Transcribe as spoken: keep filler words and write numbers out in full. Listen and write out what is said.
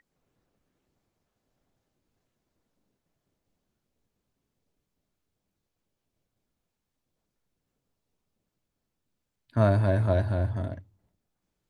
はいはいはいはいはい。